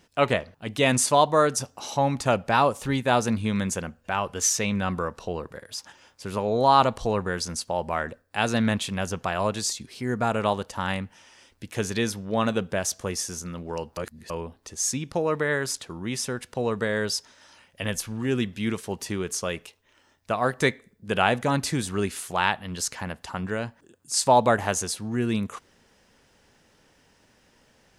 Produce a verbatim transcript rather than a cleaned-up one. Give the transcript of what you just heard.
Okay, again, Svalbard's home to about three thousand humans and about the same number of polar bears. So there's a lot of polar bears in Svalbard. As I mentioned, as a biologist, you hear about it all the time because it is one of the best places in the world to go to see polar bears, to research polar bears, and it's really beautiful too. It's like the Arctic that I've gone to is really flat and just kind of tundra. Svalbard has this really incredible